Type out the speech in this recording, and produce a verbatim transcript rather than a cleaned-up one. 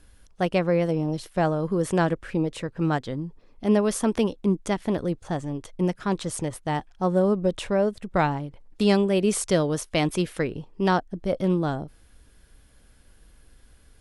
like every other youngish fellow who was not a premature curmudgeon, and there was something indefinitely pleasant in the consciousness that, although a betrothed bride, the young lady still was fancy-free, not a bit in love.